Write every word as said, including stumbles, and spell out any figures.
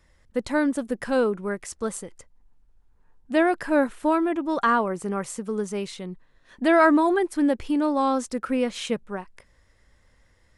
The terms of the code were explicit. There occur formidable hours in our civilization. There are moments when the penal laws decree a shipwreck.